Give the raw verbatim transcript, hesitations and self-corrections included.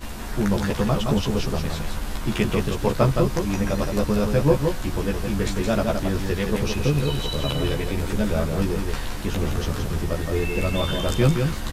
un objeto más como sobre su mesa. Y que entonces, por tanto, tiene capacidad de poder hacerlo y poder investigar a partir del cerebro positrónico, que es la realidad que tiene al final el androide, que es uno de los personajes principales de la nueva generación.